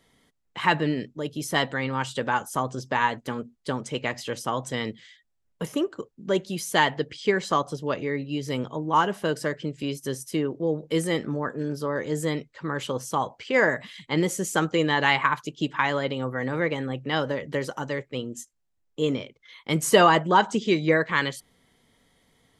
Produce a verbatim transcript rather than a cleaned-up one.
have been, like you said, brainwashed about salt is bad. Don't, don't take extra salt in. I think, like you said, the pure salt is what you're using. A lot of folks are confused as to, well, isn't Morton's or isn't commercial salt pure? And this is something that I have to keep highlighting over and over again. Like, no, there, there's other things in it. And so I'd love to hear your kind of